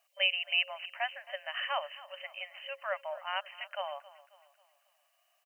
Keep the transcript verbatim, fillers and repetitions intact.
Lady Mabel's presence in the house was an insuperable obstacle.